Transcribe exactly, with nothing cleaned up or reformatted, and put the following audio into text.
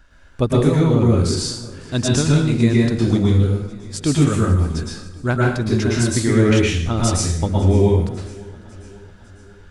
But the girl rose, and turning again to the window, stood for a moment, wrapped in the transfiguration passing on the world.